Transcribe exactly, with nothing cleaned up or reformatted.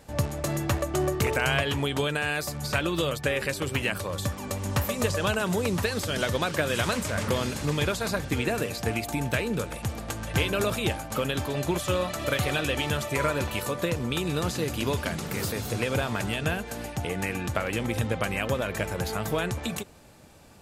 ¿Qué tal? Muy buenas. Saludos de Jesús Villajos. Fin de semana muy intenso en la comarca de La Mancha, con numerosas actividades de distinta índole. Enología, con el concurso regional de vinos Tierra del Quijote Mil no se equivocan, que se celebra mañana en el pabellón Vicente Paniagua de Alcázar de San Juan y que